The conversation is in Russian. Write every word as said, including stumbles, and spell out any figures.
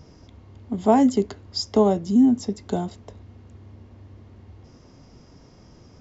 вадик сто одиннадцать гафт